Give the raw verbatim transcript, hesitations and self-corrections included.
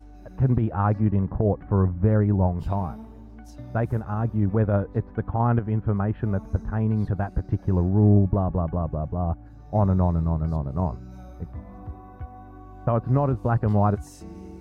can be argued in court for a very long time. They can argue whether it's the kind of information that's pertaining to that particular rule, blah, blah, blah, blah, blah, on and on and on and on and on. It's, so it's not as black and white as